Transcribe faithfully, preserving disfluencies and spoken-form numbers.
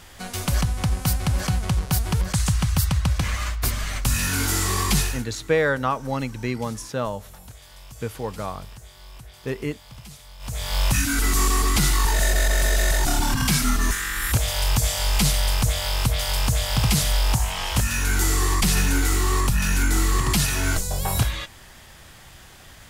In despair, not wanting to be oneself before God. That it